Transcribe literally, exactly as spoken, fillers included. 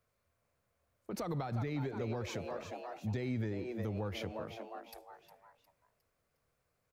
We'll talk about talk David, about the, David worshiper. the worshiper. David, David the worshiper.